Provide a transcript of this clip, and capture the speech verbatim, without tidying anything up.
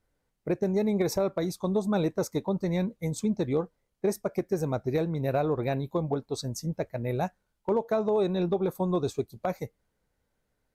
Pretendían ingresar al país con dos maletas que contenían en su interior tres paquetes de material mineral orgánico envueltos en cinta canela, colocado en el doble fondo de su equipaje.